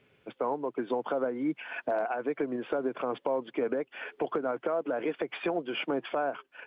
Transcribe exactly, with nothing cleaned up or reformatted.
Donc, ils ont travaillé euh, avec le ministère des Transports du Québec pour que dans le cadre de la réfection du chemin de fer